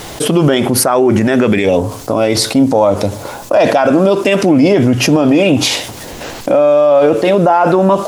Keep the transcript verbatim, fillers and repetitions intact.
tudo bem com saúde, né, Gabriel? Então é isso que importa. Ué, cara, no meu tempo livre, ultimamente, uh, eu tenho dado uma